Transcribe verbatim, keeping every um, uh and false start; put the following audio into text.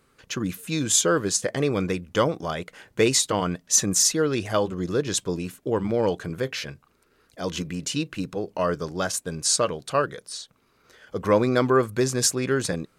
To refuse service to anyone they don't like based on sincerely held religious belief or moral conviction. L G B T people are the less than subtle targets. A growing number of business leaders and